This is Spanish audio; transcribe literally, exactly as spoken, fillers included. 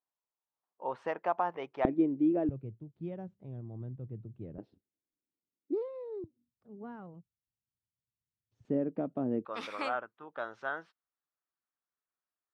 O ser capaz de que alguien diga lo que tú quieras en el momento que tú quieras. Mm, wow. Ser capaz de controlar tu cansancio